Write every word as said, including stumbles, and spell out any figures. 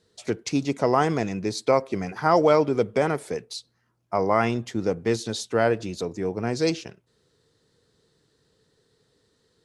strategic alignment in this document? How well do the benefits align to the business strategies of the organization?